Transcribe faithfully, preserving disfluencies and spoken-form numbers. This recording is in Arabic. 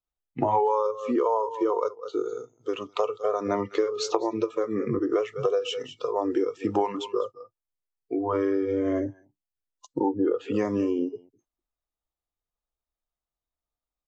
ما هو في اه في اوقات بنضطر فعلا نعمل كده، بس طبعا ده فاهم ما بيبقاش ببلاش يعني، طبعا بيبقى في بونص بقى و... وبيبقى في يعني